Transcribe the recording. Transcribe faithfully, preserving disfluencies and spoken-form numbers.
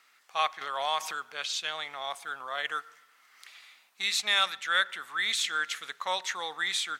popular author, best-selling author and writer. He's now the Director of Research for the Cultural Research